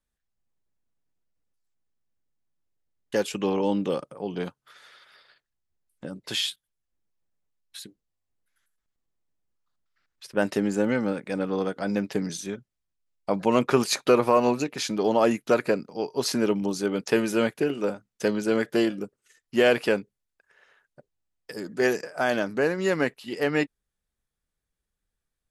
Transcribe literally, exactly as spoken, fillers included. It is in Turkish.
Gerçi doğru, onu da oluyor. Yani dış işte, işte ben temizlemiyorum ya, genel olarak annem temizliyor. Abi bunun kılçıkları falan olacak ya, şimdi onu ayıklarken o, o sinirim bozuyor benim. Temizlemek değil de temizlemek değildi. Yerken e, be- aynen benim yemek emek